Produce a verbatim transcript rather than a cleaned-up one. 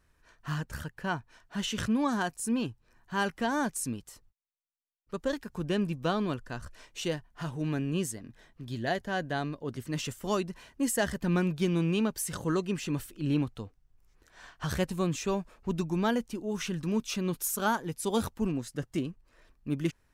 ההדחקה, השכנוע העצמי, ההלקאה העצמית. בפרק הקודם דיברנו על כך שההומניזם גילה את האדם עוד לפני שפרויד ניסח את המנגנונים הפסיכולוגיים שמפעילים אותו. החטא ועונשו הוא דוגמה לתיאור של דמות שנוצרה לצורך פולמוס דתי, מבלי